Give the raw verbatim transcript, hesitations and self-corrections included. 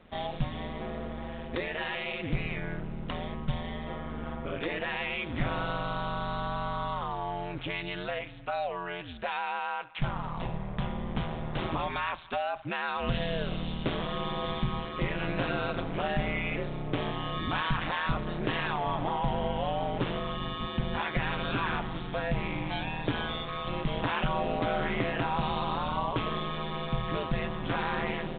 It ain't here, but it ain't gone. Canyon Lake Storage dot com. All my stuff now lives in another place. My house is now a home. I got lots of space. I don't worry at all, 'cause it's dry and